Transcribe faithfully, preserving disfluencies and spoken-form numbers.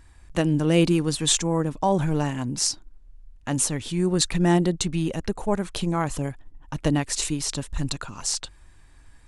Then the lady was restored of all her lands, and Sir Hugh was commanded to be at the court of King Arthur at the next feast of Pentecost.